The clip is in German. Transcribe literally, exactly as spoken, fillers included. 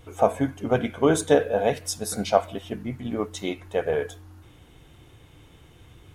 verfügt über die größte rechtswissenschaftliche Bibliothek der Welt.